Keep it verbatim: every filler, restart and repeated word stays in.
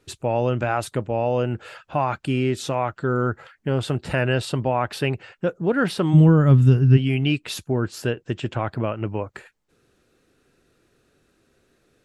baseball and basketball and hockey, soccer, you know, some tennis, some boxing. What are some more of the, the unique sports that, that you talk about in the book?